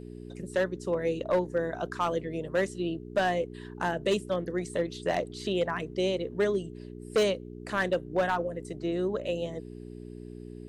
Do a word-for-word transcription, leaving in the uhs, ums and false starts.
conservatory over a college or university, but uh, based on the research that she and I did, it really fit kind of what I wanted to do. And